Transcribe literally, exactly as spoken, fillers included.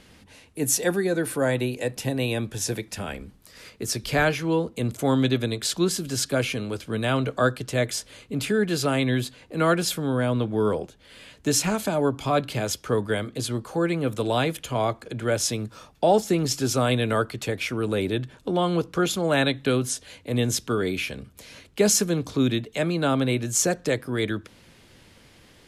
It's every other Friday at ten a.m. Pacific Time. It's a casual, informative, and exclusive discussion with renowned architects, interior designers, and artists from around the world. This half-hour podcast program is a recording of the live talk addressing all things design and architecture related, along with personal anecdotes and inspiration. Guests have included Emmy-nominated set decorator